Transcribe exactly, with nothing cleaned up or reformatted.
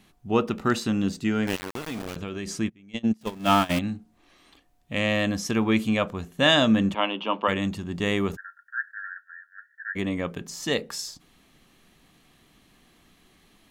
what the person is doing that you're living with. Are they sleeping in till nine? And instead of waking up with them and trying to jump right into the day with getting up at six.